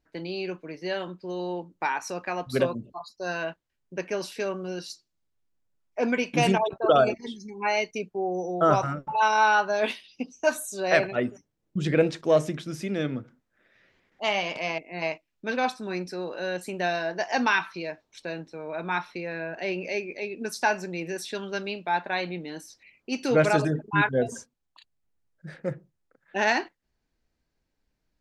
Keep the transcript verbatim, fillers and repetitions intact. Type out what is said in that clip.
De Niro, por exemplo. Pá, sou aquela pessoa Grande. que gosta daqueles filmes americanos, italianos, não é? Tipo o uh-huh. Godfather, esse género. É, pá, os grandes clássicos do cinema. É, é, é. Mas gosto muito, assim, da, da a máfia, portanto, a máfia em, em, em, nos Estados Unidos. Esses filmes a mim, pá, atraem-me imenso. E tu, Gostas desse universo? Hã?